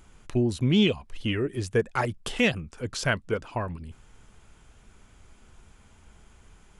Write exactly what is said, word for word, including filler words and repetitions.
pulls me up here is that I can't accept that harmony.